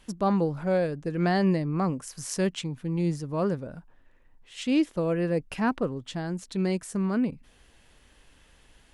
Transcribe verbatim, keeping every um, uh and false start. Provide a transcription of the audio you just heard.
As Bumble heard that a man named Monks was searching for news of Oliver, she thought it a capital chance to make some money.